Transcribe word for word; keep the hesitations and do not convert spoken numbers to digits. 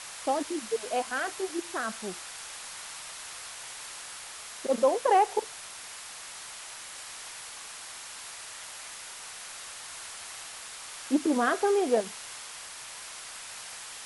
Só de ver. É rato e sapo. Eu dou um treco. E tu mata, amiga?